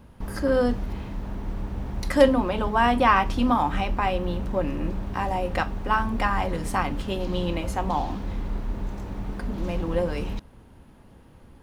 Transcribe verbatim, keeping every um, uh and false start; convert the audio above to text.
คือคือหนูไม่รู้ว่ายาที่หมอให้ไปมีผลอะไรกับร่างกายหรือสารเคมีในสมองคือไม่รู้เลย